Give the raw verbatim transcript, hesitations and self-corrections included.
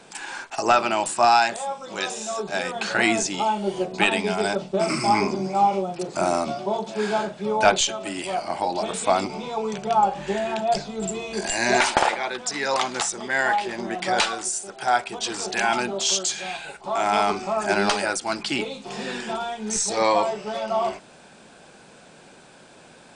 eleven oh five with a crazy bidding on it. um, that should be a whole lot of fun. And I got a deal on this American because the package is damaged um, and it only has one key. So